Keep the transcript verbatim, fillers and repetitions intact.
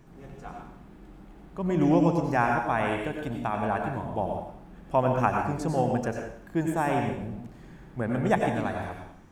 ก็ไม่รู้ว่าพอกินยาเข้าไปก็กินตามเวลาที่หมอบอกพอมันผ่านไปครึ่งชั่วโมงมันจะขึ้นไส้เหมือนเหมือนมันไม่อยากกินอะไรครับ